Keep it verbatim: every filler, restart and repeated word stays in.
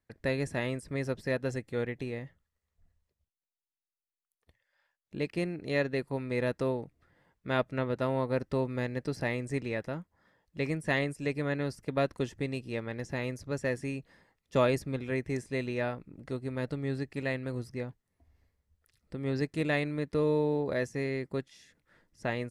लगता है कि साइंस में सबसे ज़्यादा सिक्योरिटी है। लेकिन यार देखो मेरा तो, मैं अपना बताऊं अगर, तो मैंने तो साइंस ही लिया था। लेकिन साइंस लेके मैंने उसके बाद कुछ भी नहीं किया। मैंने साइंस बस ऐसी चॉइस मिल रही थी इसलिए लिया, क्योंकि मैं तो म्यूज़िक की लाइन में घुस गया। तो म्यूज़िक की लाइन में तो ऐसे कुछ साइंस